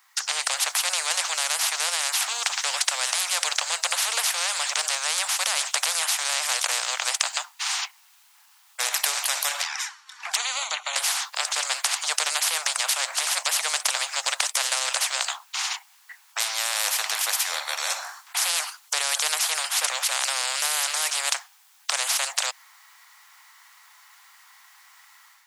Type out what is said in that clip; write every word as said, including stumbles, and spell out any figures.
Eh, Concepción igual es una gran ciudad en el sur, luego está Valdivia, Puerto Montt, pero no son las ciudades más grandes. De ahí en fuera hay pequeñas ciudades alrededor de estas, ¿no? ¿Tú, tú en cuál vives? Yo vivo en Valparaíso, actualmente. Yo pero nací en Viña, o sea, es básicamente lo mismo porque está al lado de la ciudad, ¿no? Viña es el del festival, ¿verdad? Sí, pero yo nací en un cerro, o sea, no, nada, nada que ver con el centro.